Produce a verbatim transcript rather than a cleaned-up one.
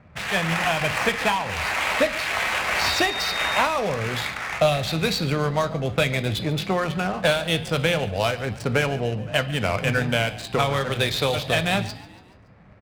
And uh, but six hours. Six, six hours. Uh, so this is a remarkable thing, and it's in stores now. Uh, it's available. It's available. You know, internet stores. However they sell stuff. And that's.